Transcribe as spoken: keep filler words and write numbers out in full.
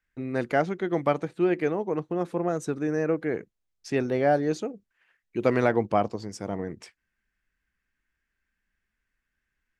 En el caso que compartes tú de que no, conozco una forma de hacer dinero que, si es legal y eso, yo también la comparto, sinceramente.